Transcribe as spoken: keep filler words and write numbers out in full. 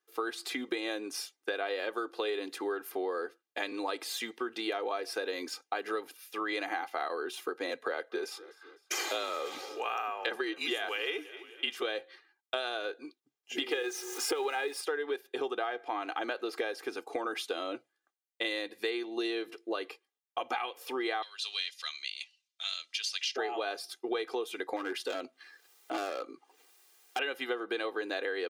first two bands that I ever played and toured for, and like super D I Y settings, I drove three and a half hours for band practice. Um, wow. Every each yeah, way? Each way. Uh, because so when I started with Hilda Diapon, I met those guys because of Cornerstone, and they lived like about three hours away from me, uh, just like straight wow. west, way closer to Cornerstone. Um, I don't know if you've ever been over in that area,